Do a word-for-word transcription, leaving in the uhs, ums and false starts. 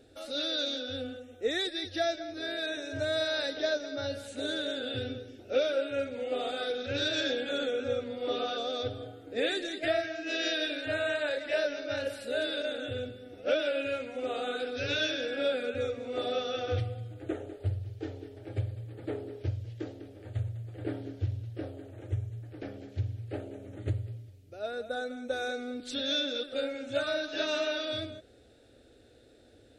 İdi kendine gelmezsin, ölüm var, ölüm var. İdi kendine gelmezsin, ölüm var, ölüm var. Bedenden çıkınca can,